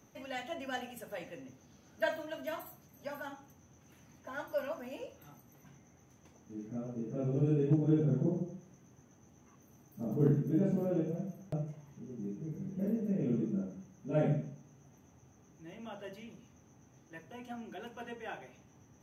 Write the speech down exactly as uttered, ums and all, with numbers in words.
बुलाया था दिवाली की सफाई करने। जाओ तुम लोग, जाओ जाओ काम काम करो भाई। देखा देखा लोगों देखो मेरे घर को। हाँ बड़ी बिगस वाला लेना क्या लेते हैं लोग इतना लाइन। नहीं माता जी, लगता है कि हम गलत पते पे आ गए।